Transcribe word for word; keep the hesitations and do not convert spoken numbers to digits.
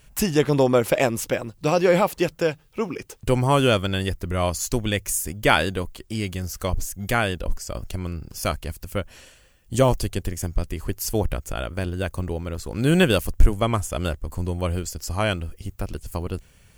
tio kondomer för en spänn. Då hade jag ju haft jätteroligt. De har ju även en jättebra storleksguide och egenskapsguide också, kan man söka efter. För jag tycker till exempel att det är skitsvårt att så här, välja kondomer och så. Nu när vi har fått prova massa med hjälp av kondomvaruhuset så har jag ändå hittat lite favorit.